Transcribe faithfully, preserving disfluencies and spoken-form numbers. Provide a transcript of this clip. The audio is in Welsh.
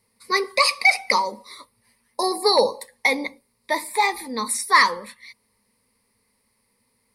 Mae'n debygol o fod yn bythefnos fawr.